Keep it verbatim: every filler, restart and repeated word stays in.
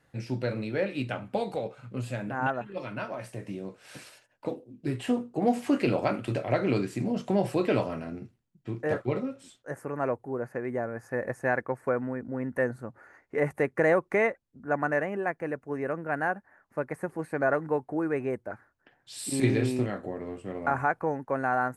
en super nivel y tampoco. O sea, nadie Nada. lo ganaba a este tío. Co- De hecho, ¿cómo fue que lo ganan? Tú te- Ahora que lo decimos, ¿cómo fue que lo ganan? ¿Tú te Eh, acuerdas? Eso era una locura, ese villano, ese, ese arco fue muy, muy intenso. Este, creo que la manera en la que le pudieron ganar fue que se fusionaron Goku y Vegeta. Sí, de esto me Y, acuerdo, es verdad. ajá, con, con la danza